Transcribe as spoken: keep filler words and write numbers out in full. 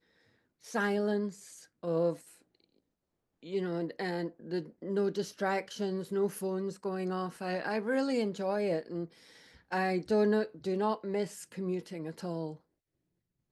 silence of, you know, and, and the no distractions, no phones going off. I, I really enjoy it, and I do not do not miss commuting at all.